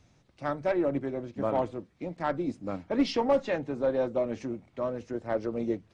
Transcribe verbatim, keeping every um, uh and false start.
کمتر ایرانی پیدا میشه که بله. فارس رو، این طبیعی است. ولی شما چه انتظاری از دانشجو دانشجو ترجمه یک